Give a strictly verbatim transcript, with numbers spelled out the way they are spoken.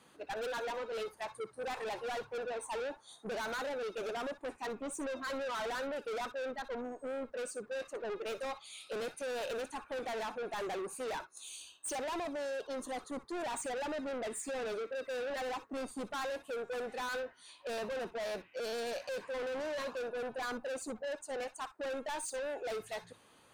que también hablamos de la infraestructura relativa al centro de salud de Gamarra, del que llevamos pues tantísimos años hablando y que ya cuenta con un, un presupuesto concreto en, este, en estas cuentas de la Junta de Andalucía. Si hablamos de infraestructura, si hablamos de inversiones, yo creo que una de las principales que encuentran eh, bueno, pues, eh, economía, que encuentran presupuesto en estas cuentas son la infraestructura